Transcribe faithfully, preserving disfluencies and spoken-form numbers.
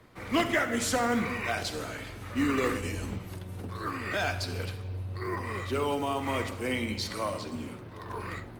Look at me, son! That's right. You look at him. That's it. Show him how much pain he's causing you.